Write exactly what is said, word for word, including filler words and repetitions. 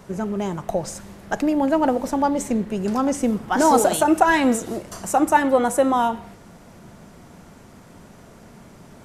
Mwenzangu naye anakosa. Lakini mwenzangu anapokosa mbona mimi simpigi, mbona mimi simpasoi. No, so, sometimes sometimes wanasema